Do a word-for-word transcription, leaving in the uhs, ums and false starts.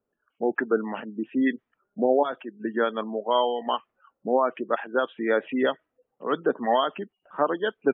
موكب المهندسين، مواكب لجان المقاومة، مواكب أحزاب سياسية، عدة مواكب خرجت